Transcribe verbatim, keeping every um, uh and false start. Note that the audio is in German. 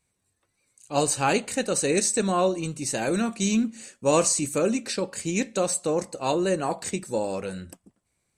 Als Heike das erste Mal in die Sauna ging, war sie völlig schockiert, dass dort alle nackig waren.